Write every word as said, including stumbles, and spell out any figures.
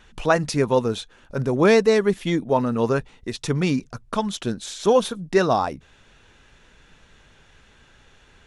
plenty of others, and the way they refute one another is to me a constant source of delight.